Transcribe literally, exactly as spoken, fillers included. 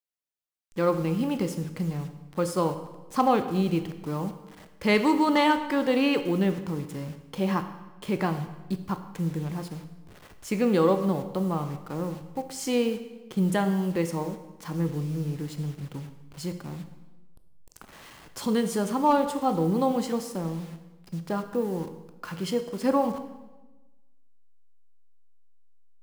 여러분의 힘이 됐으면 좋겠네요. 벌써 삼월 이일이 됐고요. 대부분의 학교들이 오늘부터 이제 개학, 개강, 입학 등등을 하죠. 지금 여러분은 어떤 마음일까요? 혹시 긴장돼서 잠을 못 이루시는 분도 계실까요? 저는 진짜 삼월 초가 너무너무 싫었어요. 진짜 학교 가기 싫고 새로운